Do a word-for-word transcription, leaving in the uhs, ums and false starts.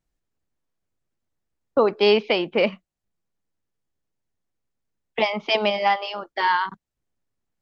सोचे ही सही थे। फ्रेंड से मिलना नहीं होता।